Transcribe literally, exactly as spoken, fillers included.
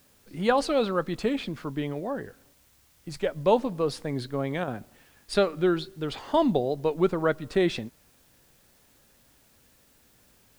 He also has a reputation for being a warrior. He's got both of those things going on. So there's there's humble, but with a reputation.